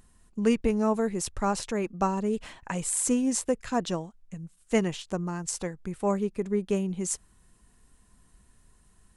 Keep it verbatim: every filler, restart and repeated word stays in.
Leaping over his prostrate body, I seized the cudgel and finished the monster before he could regain his